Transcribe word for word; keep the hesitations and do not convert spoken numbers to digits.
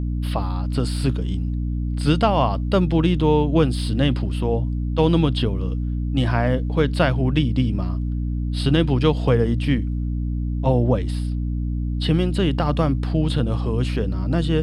法这四个音，直到啊邓布利多问史内普说，都那么久了，你还会在乎莉莉吗？史内普就回了一句 always。前面这一大段铺陈的和弦啊，那些